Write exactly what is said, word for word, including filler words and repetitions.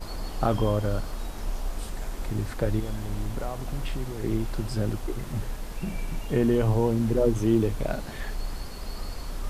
Agora, que ele ficaria meio bravo contigo aí, tu dizendo que ele errou em Brasília, cara.